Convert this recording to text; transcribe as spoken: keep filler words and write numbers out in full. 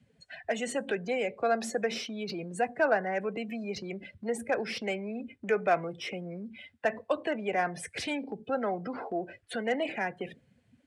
A že se to děje, kolem sebe šířím, zakalené vody vířím, dneska už není doba mlčení, tak otevírám skřínku plnou duchu, co nenechá tě v